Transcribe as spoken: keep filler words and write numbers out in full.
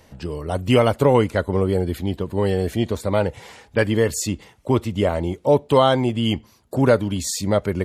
l'addio alla Troika, come lo viene definito, come viene definito stamane da diversi quotidiani. Otto anni di cura durissima per le